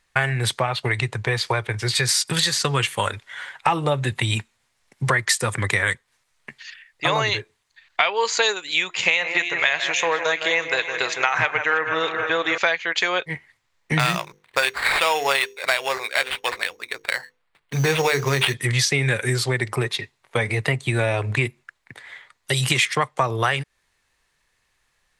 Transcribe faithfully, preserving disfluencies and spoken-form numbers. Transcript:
finding the spots where to get the best weapons. It's just it was just so much fun. I loved it, the break stuff mechanic. The I only I will say that you can get the Master Sword in that game that does not have a durability factor to it. Mm-hmm. Um, but it's so late, and I wasn't. I just wasn't able to get there. There's a way to glitch it. If you've seen that, there's a way to glitch it. Like I think you um get like you get struck by lightning.